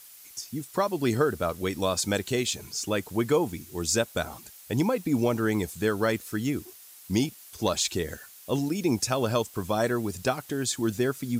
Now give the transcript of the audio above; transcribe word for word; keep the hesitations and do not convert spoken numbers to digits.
You've probably heard about weight loss medications like Wegovy or Zepbound, and you might be wondering if they're right for you. Meet PlushCare, a leading telehealth provider with doctors who are there for you